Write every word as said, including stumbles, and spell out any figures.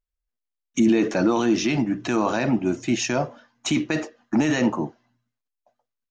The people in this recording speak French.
Il est à l'origine du théorème de Fischer-Tippett-Gnedenko.